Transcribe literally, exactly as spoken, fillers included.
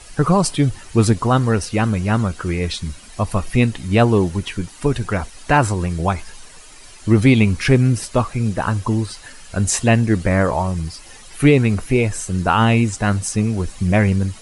Her costume was a glamorous Yama-Yama creation of a faint yellow which would photograph dazzling white, revealing trim stockinged ankles and slender bare arms, framing face and eyes dancing with merriment